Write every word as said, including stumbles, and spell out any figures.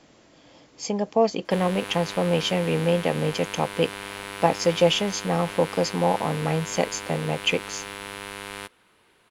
Singapore's economic transformation remained a major topic, but suggestions now focus more on mindsets than metrics